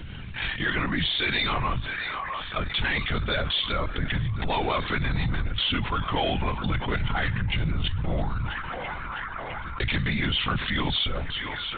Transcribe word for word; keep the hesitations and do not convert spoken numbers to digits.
You're going to be sitting on a, a tank of that stuff that can blow up in any minute. Super cold liquid hydrogen is born. It can be used for fuel cells.